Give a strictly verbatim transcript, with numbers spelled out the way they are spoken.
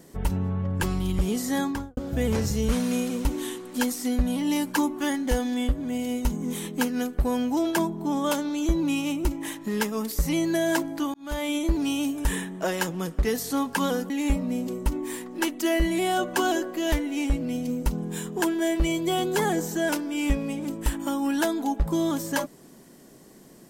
Nilizama penzini, jinsi nilikupenda mimi, inakuwa ngumu kuamini, leo sina tumaini, haya mateso paglini, nitalia mpaka lini? Unaninyanyasa mimi, au langu kosa?